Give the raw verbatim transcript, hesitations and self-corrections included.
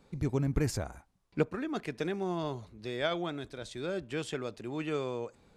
Limpio con Empresa. Los problemas que tenemos de agua en nuestra ciudad, yo se lo atribuyo